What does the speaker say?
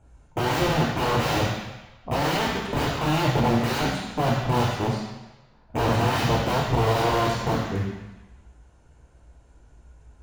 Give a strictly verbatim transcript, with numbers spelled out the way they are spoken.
Country.